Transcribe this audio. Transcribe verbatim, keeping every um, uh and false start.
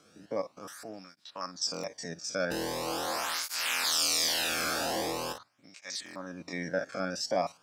We've got performance unselected, so in case you wanted to do that kind of stuff.